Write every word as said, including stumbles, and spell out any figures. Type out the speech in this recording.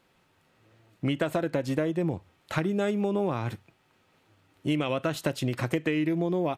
満たされた時代でも足りないものはある。今私たちに欠けているものは